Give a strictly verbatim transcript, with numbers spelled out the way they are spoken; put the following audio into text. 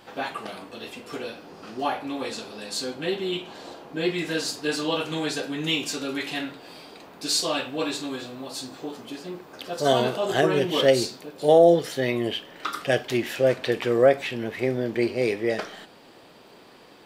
background, but if you put a white noise over there, so maybe maybe there's there's a lot of noise that we need so that we can decide what is noise and what's important. Do you think that's well, kind of how the I brain would works? Say that's all things that deflect the direction of human behavior